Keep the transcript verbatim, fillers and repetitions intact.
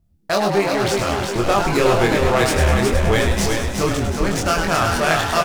Elevate your style without the elevated price tag. Wins. Go to wins dot com slash